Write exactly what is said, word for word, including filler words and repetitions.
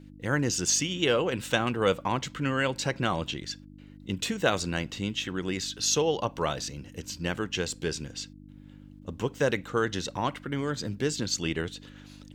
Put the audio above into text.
Erin is the C E O and founder of Entrepreneurial Technologies. In two thousand nineteen, she released Soul Uprising, It's Never Just Business, a book that encourages entrepreneurs and business leaders